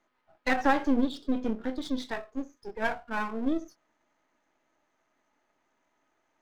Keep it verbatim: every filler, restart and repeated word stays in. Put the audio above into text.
Er sollte nicht mit dem britischen Statistiker Maurice